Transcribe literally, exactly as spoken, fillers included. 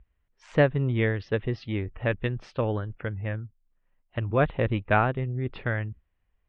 Seven years of his youth had been stolen from him, and what had he got in return?